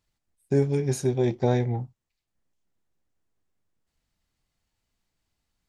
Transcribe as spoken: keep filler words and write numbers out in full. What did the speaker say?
C'est vrai, c'est vrai, carrément.